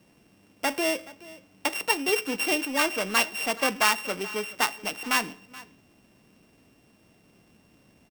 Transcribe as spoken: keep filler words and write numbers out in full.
But they expect this to change once the night shuttle bus services start next month.